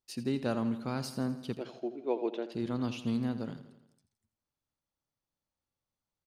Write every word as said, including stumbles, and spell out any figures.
رسیده‌ای در آمریکا هستند که به خوبی با قدرت ایران آشنایی ندارند.